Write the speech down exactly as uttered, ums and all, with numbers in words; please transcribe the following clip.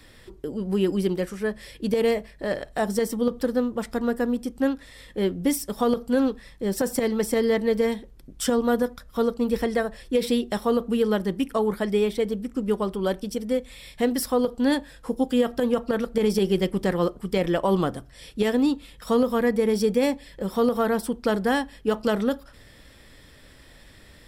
Үзем дә шушы идарә әгъзасы булып тордым башкарма комитетның. Без халыкның социаль мәсьәләләренә дә төшә алмадык. Халык нинди хәлдә яшәй, ә халык бу елларда бик авыр хәлдә яшәде, бик күп югалтулар кичерде. Һәм біз халыкны хукукый яктан якларлык дәрәҗәгә дә күтәрелә алмадык. Ягъни халыкара дәрәҗәдә, халыкара судларда якларлык